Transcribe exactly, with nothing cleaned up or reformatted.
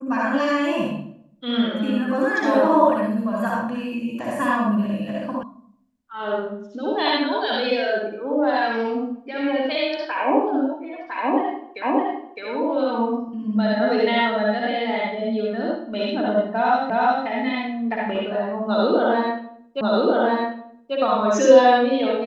bán online ấy, ừ, thì nó có rất là nhiều cơ hội để mình mở rộng, thì tại sao mình lại lại không. ờ Đúng ha, đúng là bây giờ kiểu uh, giống như cái xuất khẩu cái xuất khẩu ấy, kiểu kiểu uh, ừ. Mình ở Việt Nam mà mình có thể làm cho nhiều nước miễn là mình có có khả năng, đặc biệt là ngôn ngữ rồi ra ngữ rồi ra chứ còn hồi xưa ví dụ